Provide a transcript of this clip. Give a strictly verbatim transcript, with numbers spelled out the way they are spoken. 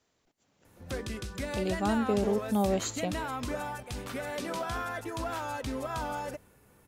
Ливан, Бейрут, новости.